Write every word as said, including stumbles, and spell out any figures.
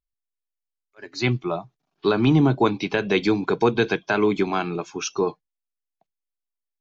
Per exemple, la mínima quantitat de llum que pot detectar l'ull humà en la foscor.